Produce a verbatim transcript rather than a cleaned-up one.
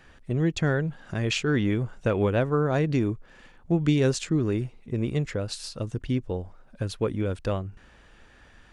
In return, I assure you that whatever I do will be as truly in the interests of the people as what you have done.